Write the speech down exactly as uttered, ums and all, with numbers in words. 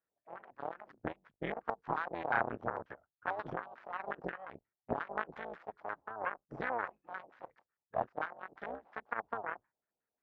On the Gordon's Beach, beautiful tribal valley, Georgia. Call zero five one three, nine one two, six one four, zero nine six. That's nine one two, six one four,